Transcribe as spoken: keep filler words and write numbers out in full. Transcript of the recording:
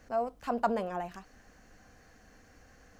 แล้วทำตำแหน่งอะไรคะ